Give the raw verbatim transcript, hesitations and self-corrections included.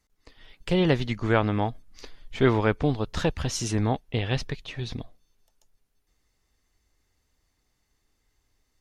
Quel est l'avis du Gouvernement ? Je vais vous répondre très précisément et respectueusement.